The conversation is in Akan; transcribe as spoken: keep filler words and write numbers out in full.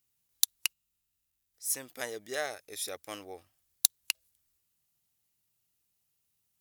Senpanybea a esuapɔn wɔ.